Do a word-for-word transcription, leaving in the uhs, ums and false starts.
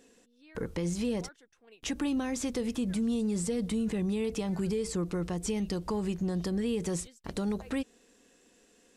Për pesë vjet, që prej marsit të vitit dy mijë e njëzet, dy infermierët janë kujdesur për pacient të kovid nëntëmbëdhjetë-ës. Ato nuk prit